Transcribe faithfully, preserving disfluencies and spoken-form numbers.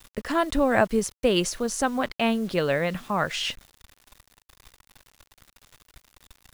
The contour of his face was somewhat angular and harsh.